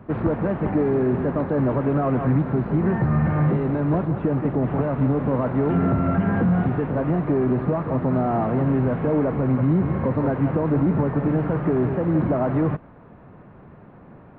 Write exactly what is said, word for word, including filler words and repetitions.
Je souhaiterais c'est que cette antenne redémarre le plus vite possible. Et même moi qui suis un de tes confrères d'une autre radio, je sais très bien que le soir, quand on n'a rien de mieux à faire, ou l'après-midi, quand on a du temps de libre pour écouter ne serait-ce que cinq minutes la radio,